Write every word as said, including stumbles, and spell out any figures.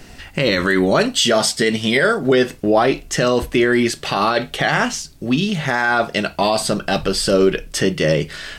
Hey everyone, Justin here with Whitetail Theories Podcast. We have an awesome episode today.